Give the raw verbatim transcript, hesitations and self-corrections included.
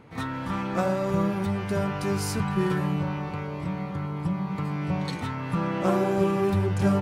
Oh, don't disappear. Oh, don't